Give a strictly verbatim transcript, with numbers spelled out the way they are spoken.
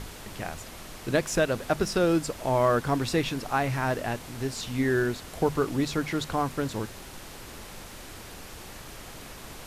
Cast. The next set of episodes are conversations I had at this year's Corporate Researchers Conference, or